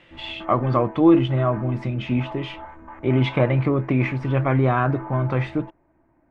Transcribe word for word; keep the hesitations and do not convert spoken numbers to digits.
alguns autores, né, alguns cientistas, eles querem que o texto seja avaliado quanto à estrutura